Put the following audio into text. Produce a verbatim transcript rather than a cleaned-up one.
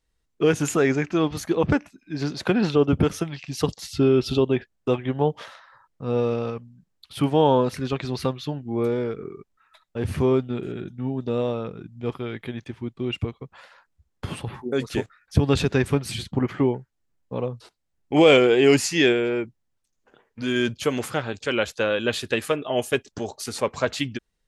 Ouais, c'est ça, exactement. Parce que, en fait, je, je connais ce genre de personnes qui sortent ce, ce genre d'arg- d'arguments. Euh, Souvent, hein, c'est les gens qui ont Samsung, ouais, euh, iPhone, euh, nous, on a une meilleure euh, qualité photo, je sais pas quoi. On s'en fout. On s'en- Ok. Si on achète iPhone, c'est juste pour le flow, hein. Voilà. Ouais, euh, et aussi, euh, de, tu vois, mon frère, tu vois, il achète il achète iPhone, en fait, pour que ce soit pratique